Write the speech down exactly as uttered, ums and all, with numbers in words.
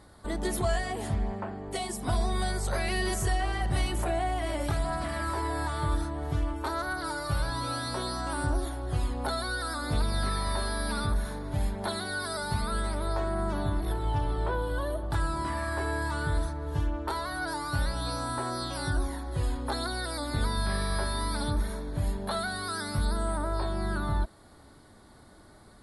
This way, these moments really set me free. Uh, uh, uh, uh, uh, uh, uh, uh.